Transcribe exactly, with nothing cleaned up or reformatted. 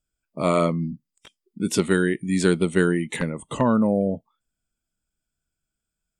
Um, it's a very, these are the very kind of carnal,